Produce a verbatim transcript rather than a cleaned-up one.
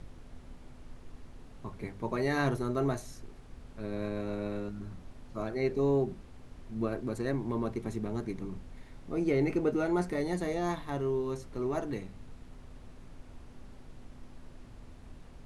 Oke, pokoknya harus nonton Mas. Eh, soalnya itu buat buat saya memotivasi banget gitu loh. Oh iya, ini kebetulan Mas kayaknya saya harus keluar deh.